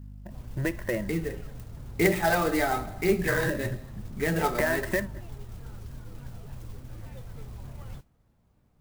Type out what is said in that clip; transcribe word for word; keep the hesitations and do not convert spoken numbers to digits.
بيك فين؟ ايه ده؟ ايه الحلاوه دي يا عم؟ ايه الجمال ده؟ جدع بقى.